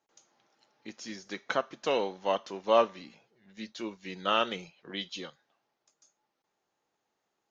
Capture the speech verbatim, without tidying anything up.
It is the capital of Vartovanvi-Vitovnani region.